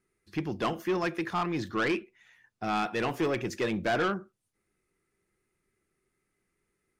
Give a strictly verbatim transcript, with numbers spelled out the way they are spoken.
People don't feel like the economy is great. Uh, they don't feel like it's getting better.